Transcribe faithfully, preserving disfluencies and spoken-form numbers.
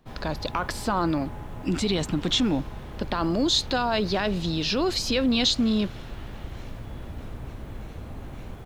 Катя, Оксану. Интересно, почему? Потому что я вижу все внешние